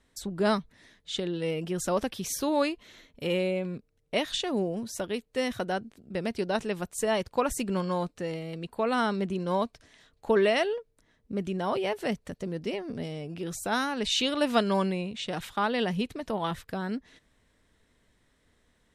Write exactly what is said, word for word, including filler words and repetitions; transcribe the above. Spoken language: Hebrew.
סוגה של גרסאות הכיסוי, איכשהו שרית חדד באמת יודעת לבצע את כל הסגנונות מכל המדינות, כולל מדינה אויבת. אתם יודעים, גרסה לשיר לבנוני שהפכה ללהיט מטורף כאן,